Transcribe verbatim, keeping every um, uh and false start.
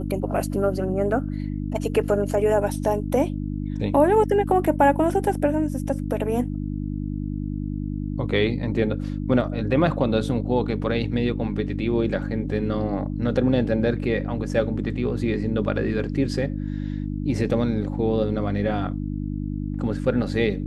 tiempo para estarnos reuniendo, así que pues nos ayuda bastante. Sí. O luego también como que para con las otras personas está súper bien. Ok, entiendo. Bueno, el tema es cuando es un juego que por ahí es medio competitivo y la gente no, no termina de entender que aunque sea competitivo sigue siendo para divertirse y se toman el juego de una manera como si fuera, no sé,